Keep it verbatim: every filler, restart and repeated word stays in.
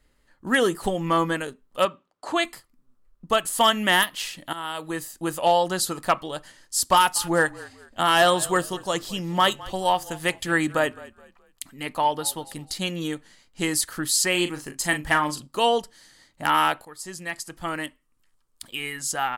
Really cool moment. A, a quick but fun match uh, with, with Aldis, with a couple of spots where uh, Ellsworth looked like he might pull off the victory, but Nick Aldis will continue his crusade with the ten pounds of gold. Uh, of course, his next opponent is uh,